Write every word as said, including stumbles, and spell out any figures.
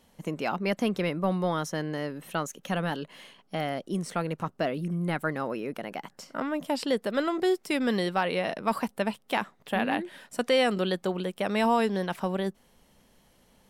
vet inte jag. Men jag tänker mig bonbon, alltså en eh, fransk karamell eh, inslagen i papper. You never know what you're gonna get. Ja, men kanske lite. Men de byter ju meny varje, var sjätte vecka, tror jag mm. där. Så att det är ändå lite olika. Men jag har ju mina favoriter.